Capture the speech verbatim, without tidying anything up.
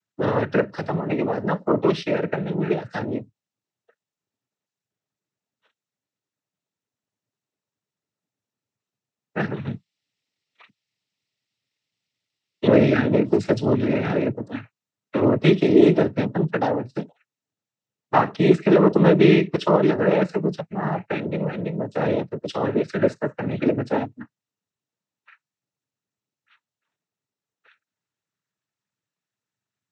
Trip खत्म होने के बाद ना फोटो शेयर करने में भी आसानी है। सच बोल रहे हैं तो ठीक है, यही करते हैं फटाफट से। बाकी इसके अलावा तुम्हें भी कुछ और लग रहा है ऐसे कुछ अपना पेंडिंग वेंडिंग बचा है तो कुछ और भी ऐसे डिस्कस करने के लिए बचा है?